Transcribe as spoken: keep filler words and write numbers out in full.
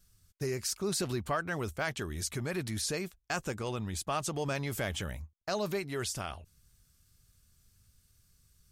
They exclusively partner with factories committed to safe, ethical, and responsible manufacturing. Elevate your style